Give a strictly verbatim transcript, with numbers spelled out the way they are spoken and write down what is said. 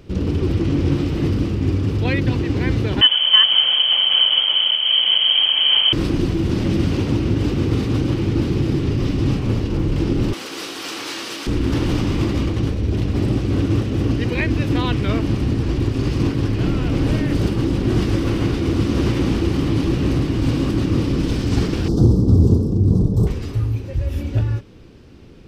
Freu dich auf die Bremse. Die Bremse ist hart, ne?